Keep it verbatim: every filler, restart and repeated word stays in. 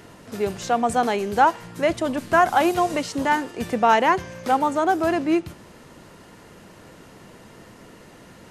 diyormuş Ramazan ayında ve çocuklar ayın on beşinden itibaren Ramazan'a böyle büyük